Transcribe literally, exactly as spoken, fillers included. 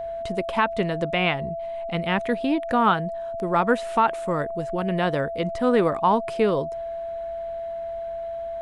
to the captain of the band, and after he had gone, the robbers fought for it with one another until they were all killed.